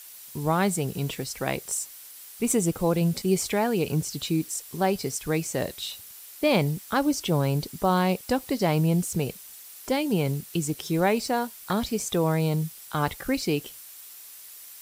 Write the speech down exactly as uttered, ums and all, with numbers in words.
rising interest rates. This is according to the Australia Institute's latest research. Then I was joined by Doctor Damien Smith. Damien is a curator, art historian, art critic,